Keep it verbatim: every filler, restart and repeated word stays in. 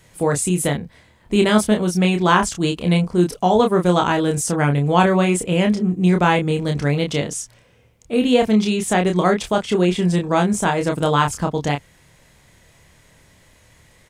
for a season. The announcement was made last week and includes all of Revilla Island's surrounding waterways and nearby mainland drainages. A D F and G cited large fluctuations in run size over the last couple decades.